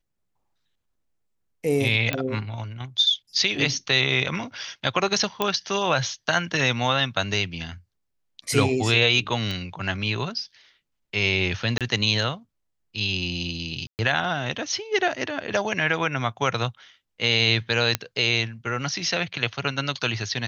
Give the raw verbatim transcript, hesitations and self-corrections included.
Eh, Eh, Among Us. Sí, sí, este, Among- me acuerdo que ese juego estuvo bastante de moda en pandemia. Lo sí, jugué ahí sí. con, con amigos, eh, fue entretenido y era, era, sí, era, era, era bueno, era bueno, me acuerdo. Eh, pero, de to- eh, pero no sé si sabes que le fueron dando actualizaciones